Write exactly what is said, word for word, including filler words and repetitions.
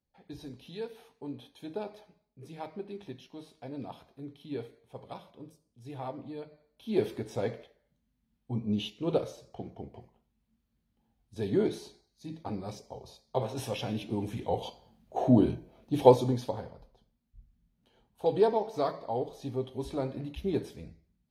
ist in Kiew und twittert, sie hat mit den Klitschkos eine Nacht in Kiew verbracht und sie haben ihr Kiew gezeigt und nicht nur das. Punkt, Punkt, Punkt. Seriös, sieht anders aus, aber es ist wahrscheinlich irgendwie auch cool. Die Frau ist übrigens verheiratet. Frau Baerbock sagt auch, sie wird Russland in die Knie zwingen.